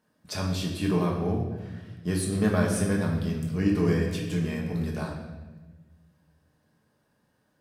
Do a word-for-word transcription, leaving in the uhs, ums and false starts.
잠시 뒤로 하고 예수님의 말씀에 담긴 의도에 집중해 봅니다.